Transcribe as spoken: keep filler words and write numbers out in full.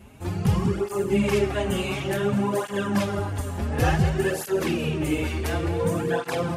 गुरुदेवने नमो नमः, राजप्रसूदिने नमो नमः,